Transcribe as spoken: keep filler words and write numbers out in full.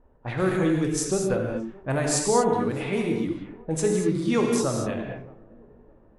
I heard how you withstood them, and I scorned you and hated you, and said you would yield someday.